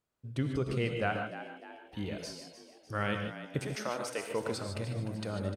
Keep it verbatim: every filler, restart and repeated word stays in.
duplicate that B S, right? If you're trying to stay focused on getting a move done and